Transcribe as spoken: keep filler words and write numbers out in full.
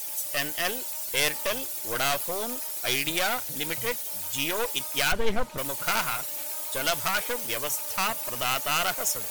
N L, Airtel, Vodafone, idea limited, जियो इत्यादयः प्रमुखाः चलभाष व्यवस्था प्रदातारः सन्ति।